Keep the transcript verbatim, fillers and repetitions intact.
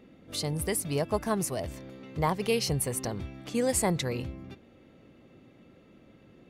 Options this vehicle comes with: navigation system, keyless entry,